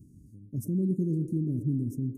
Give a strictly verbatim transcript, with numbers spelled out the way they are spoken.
Azt nem mondjuk el azon kívül, mert minden szerint